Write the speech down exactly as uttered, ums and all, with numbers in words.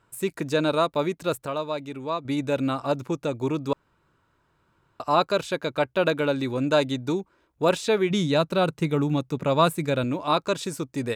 ಸಿಖ್ ಜನರ ಪವಿತ್ರ ಸ್ಥಳವಾಗಿರುವ ಬೀದರ್ನ ಅದ್ಭುತ ಗುರುದ್ವಾ ಆಕರ್ಷಕ ಕಟ್ಟಡಗಳಲ್ಲಿ ಒಂದಾಗಿದ್ದು, ವರ್ಷವಿಡೀ ಯಾತ್ರಾರ್ಥಿಗಳು ಮತ್ತು ಪ್ರವಾಸಿಗರನ್ನು ಆಕರ್ಷಿಸುತ್ತಿದೆ.